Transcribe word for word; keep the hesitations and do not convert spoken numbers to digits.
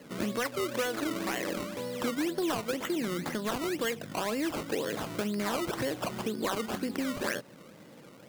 Embrace's gloves required. Give you the leverage you need to let Embrace all your scores from narrow tricks to wide sweeping serves.